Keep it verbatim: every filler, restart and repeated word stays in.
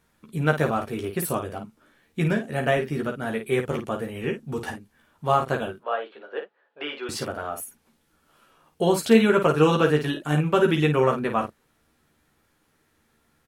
ഇന്നത്തെ വാർത്തയിലേക്ക് സ്വാഗതം. ഇന്ന് രണ്ടായിരത്തി ഇരുപത്തിനാല് ഏപ്രിൽ പതിനേഴ് ബുധൻ. വാർത്തകൾ വായിക്കുന്നത് ദിജു ശിവദാസ്. ഓസ്ട്രേലിയയുടെ പ്രതിരോധ ബജറ്റിൽ അൻപത് ബില്യൺ ഡോളറിന്റെ